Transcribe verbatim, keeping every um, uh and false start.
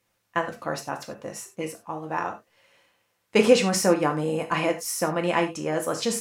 And of course, that's what this is all about. Vacation was so yummy. I had so many ideas. Let's just